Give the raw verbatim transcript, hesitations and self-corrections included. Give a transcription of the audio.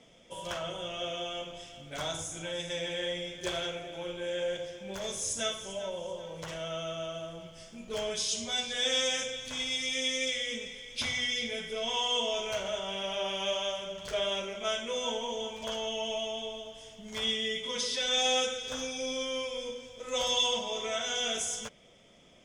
نصر حیدر گل مصطفایم دشمن دین کینه دارد بر من و ما میکشد او راه و رسم